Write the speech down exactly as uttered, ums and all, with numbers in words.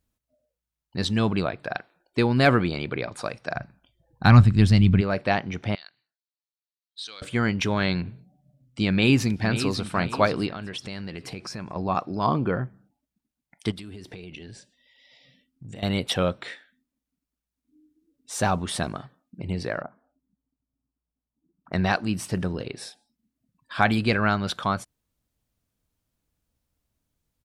There's nobody like that. There will never be anybody else like that. I don't think there's anybody like that in Japan. So if you're enjoying the amazing pencils amazing, of Frank Quitely, understand that it takes him a lot longer to do his pages than it took Sal Buscema in his era. And that leads to delays. How do you get around those constant